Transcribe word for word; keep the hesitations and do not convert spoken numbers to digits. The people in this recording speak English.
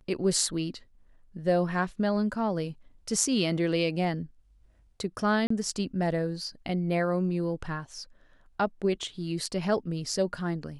It was sweet, though half melancholy, to see Enderley again, to climb the steep meadows and narrow mule paths, up which he used to help me so kindly.